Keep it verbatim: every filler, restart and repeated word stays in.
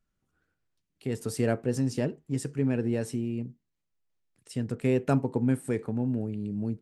que esto sí era presencial y ese primer día sí siento que tampoco me fue como muy, muy